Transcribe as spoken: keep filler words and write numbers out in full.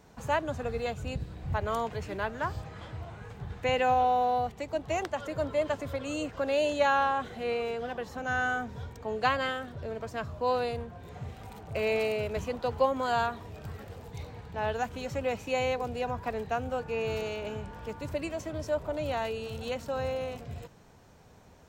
No se lo quería decir para no presionarla, pero estoy contenta, estoy contenta, estoy feliz con ella, eh, una persona con ganas, una persona joven, eh, me siento cómoda. La verdad es que yo se lo decía a ella cuando íbamos calentando que, que estoy feliz de hacer un C dos con ella y, y eso es...